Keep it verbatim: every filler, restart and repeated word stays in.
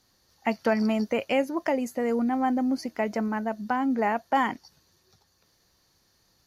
Actualmente es vocalista de una banda musical llamada Bangla Band.